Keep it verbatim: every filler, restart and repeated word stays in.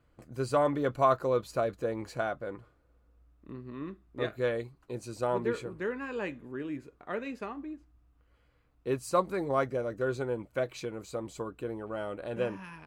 the zombie apocalypse type things happen. Mm-hmm. Yeah. Okay, it's a zombie they're, show. They're not like really. Are they zombies? It's something like that. Like there's an infection of some sort getting around, and then ah.